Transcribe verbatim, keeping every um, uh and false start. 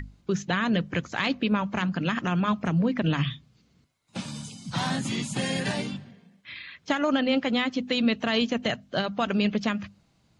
ពុស្ដានៅព្រឹកស្អែកពីម៉ោងប្រាំកន្លះដល់ម៉ោងប្រាំមួយកន្លះចាលោកនាងកញ្ញាជាទីមេត្រីចាព័ត៌មានប្រចាំ